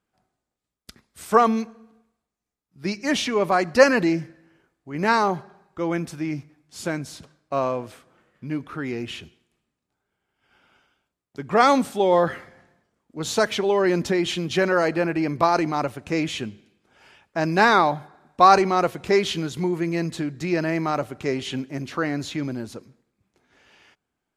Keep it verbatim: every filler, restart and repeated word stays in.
From the issue of identity, we now go into the sense of new creation. The ground floor was sexual orientation, gender identity, and body modification. And now, body modification is moving into D N A modification and transhumanism.